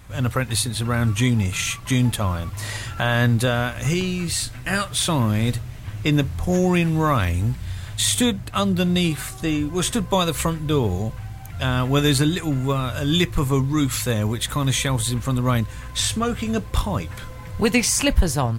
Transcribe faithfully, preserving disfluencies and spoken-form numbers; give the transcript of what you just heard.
an apprentice since around June-ish, June time, and uh, he's outside in the pouring rain, stood underneath the, well, stood by the front door, uh, where there's a little uh, a lip of a roof there which kind of shelters him from the rain, smoking a pipe. With his slippers on?